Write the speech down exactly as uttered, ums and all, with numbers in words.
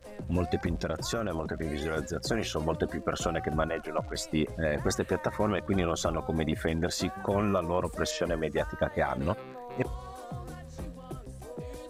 molte più interazioni, molte più visualizzazioni, ci sono molte più persone che maneggiano questi, eh, queste piattaforme e quindi non sanno come difendersi con la loro pressione mediatica che hanno. E